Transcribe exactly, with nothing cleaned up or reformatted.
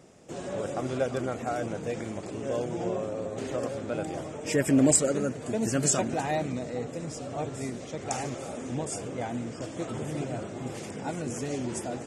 والحمد لله قدرنا نحقق النتائج المطلوبه ونشرف البلد. يعني شايف ان مصر قادره تنافس بشكل عام؟ التنس الارضي بشكل عام في مصر يعني مشاركته فيها عامله ازاي؟